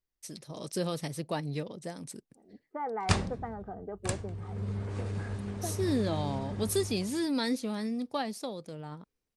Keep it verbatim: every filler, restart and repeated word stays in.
指头，最后才是惯用这样子。再来这三个可能就不会进台。是哦，我自己是蛮喜欢怪兽的啦。